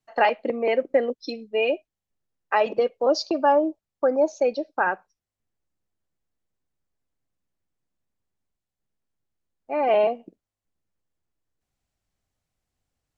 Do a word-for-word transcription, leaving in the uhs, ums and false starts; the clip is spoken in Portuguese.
atrai primeiro pelo que vê, aí depois que vai conhecer de fato. É,